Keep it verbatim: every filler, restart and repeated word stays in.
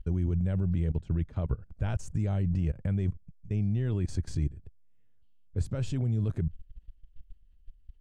that we would never be able to recover. That's the idea, and they they nearly succeeded. Especially when you look at